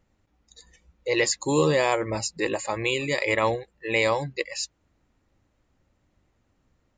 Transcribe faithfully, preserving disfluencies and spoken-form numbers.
El escudo de armas de la familia era un león de Sp.